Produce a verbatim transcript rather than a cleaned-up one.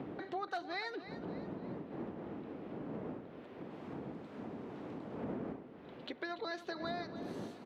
Putas, ven. ¿Qué pedo con este güey?